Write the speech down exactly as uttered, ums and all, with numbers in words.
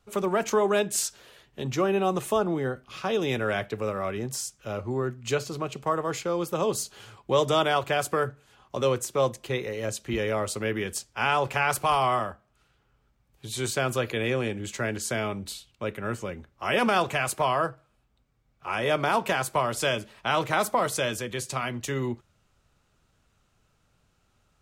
for the retro rents and join in on the fun. We are highly interactive with our audience, uh, who are just as much a part of our show as the hosts. Well done, Al Casper. Although it's spelled K A S P A R, so maybe it's Al Caspar. It just sounds like an alien who's trying to sound like an earthling. I am Al Caspar. I am Al Caspar says. Al Caspar says it is time to...